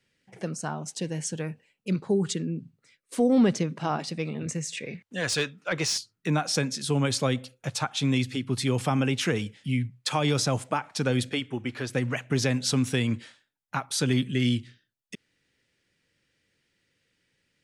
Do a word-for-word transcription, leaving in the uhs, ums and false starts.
themselves to this sort of important formative part of England's history. Yeah, so I guess in that sense, it's almost like attaching these people to your family tree. You tie yourself back to those people because they represent something absolutely